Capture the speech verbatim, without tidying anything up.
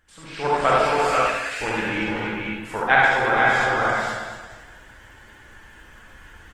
Some shortcuts going to be for X over X over X.